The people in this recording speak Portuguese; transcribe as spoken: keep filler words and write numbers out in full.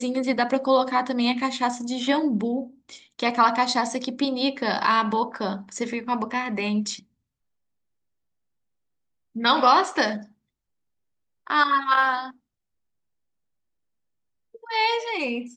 e dá pra colocar também a cachaça de jambu, que é aquela cachaça que pinica a boca. Você fica com a boca ardente. Não gosta? Ah, é, gente.